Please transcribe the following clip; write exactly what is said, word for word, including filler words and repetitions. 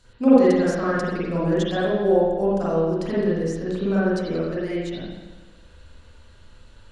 Nor did her scientific knowledge ever walk or dull the tenderness and humanity of her nature.